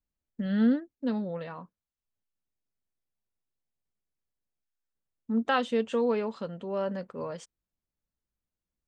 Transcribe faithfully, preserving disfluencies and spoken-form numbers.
嗯，那么无聊。我们大学周围有很多那个